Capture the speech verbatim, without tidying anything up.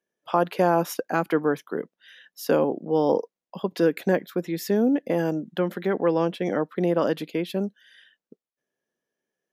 podcast afterbirth group. So we'll hope to connect with you soon. And don't forget, we're launching our prenatal education